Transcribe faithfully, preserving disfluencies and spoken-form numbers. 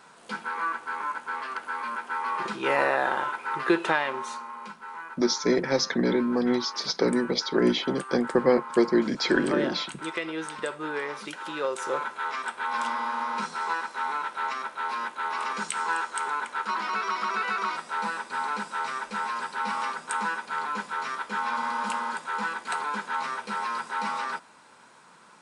Yeah, good times. The state has committed monies to study restoration and prevent further deterioration. Oh, yeah. You can use the W A S D key also.